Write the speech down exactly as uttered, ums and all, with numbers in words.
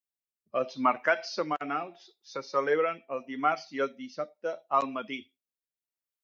Els mercats setmanals se celebren el dimarts i el dissabte al matí.